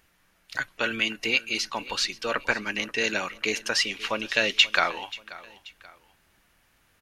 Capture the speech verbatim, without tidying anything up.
Actualmente es compositor permanente de la Orquesta Sinfónica de Chicago.